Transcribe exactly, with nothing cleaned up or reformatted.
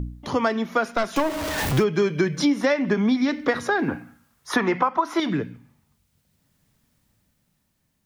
manifestation de, de, de dizaines, de milliers de personnes. Ce n'est pas possible.